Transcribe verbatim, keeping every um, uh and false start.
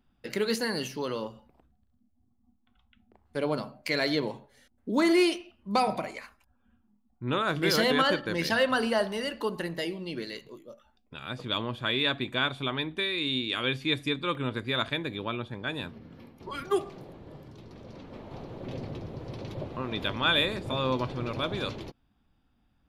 Creo que está en el suelo. Pero bueno, que la llevo. Willy, vamos para allá. No las veo, me sabe, mal, me sabe mal ir al Nether con treinta y un niveles. Uy, va. Nada, si vamos ahí a picar solamente y a ver si es cierto lo que nos decía la gente, que igual nos engañan. ¡No! Bueno, ni tan mal, ¿eh? He estado más o menos rápido.